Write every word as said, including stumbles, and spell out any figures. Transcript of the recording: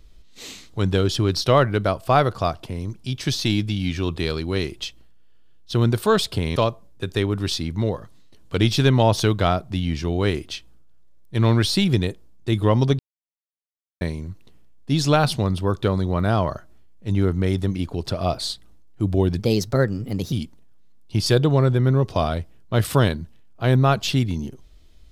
When those who had started about five o'clock came, each received the usual daily wage. So when the first came, they thought that they would receive more, but each of them also got the usual wage. And on receiving it, they grumbled again, saying, These last ones worked only one hour, and you have made them equal to us, who bore the day's burden and the heat. He said to one of them in reply, My friend, I am not cheating you.